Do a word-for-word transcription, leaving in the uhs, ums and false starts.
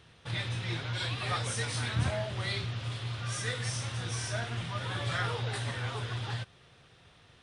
About six feet tall, weight six to seven hundred pounds.